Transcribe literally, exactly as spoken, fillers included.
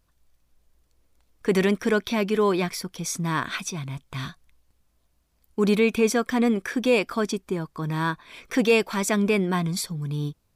그들은 그렇게 하기로 약속했으나 하지 않았다. 우리를 대적하는 크게 거짓되었거나 크게 과장된 많은 소문이